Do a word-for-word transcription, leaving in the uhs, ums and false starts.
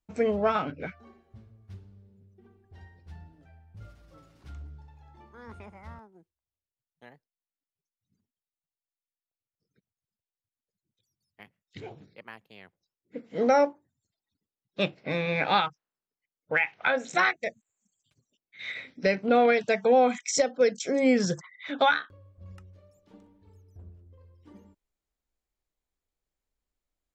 something wrong. Get back here. Nope. Oh, crap. I'm stuck. There's nowhere to go except for trees. Ah!